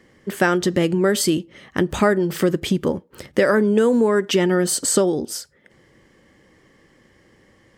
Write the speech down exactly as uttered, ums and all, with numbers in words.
found to beg mercy and pardon for the people. There are no more generous souls.